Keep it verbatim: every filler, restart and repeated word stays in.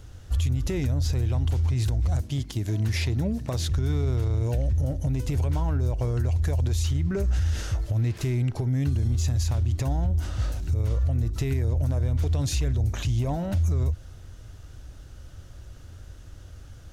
Hein, c'est l'entreprise donc Happy qui est venue chez nous parce que euh, on, on était vraiment leur, leur cœur de cible. On était une commune de mille cinq cents habitants. Euh, on était, on avait un potentiel donc client. Euh,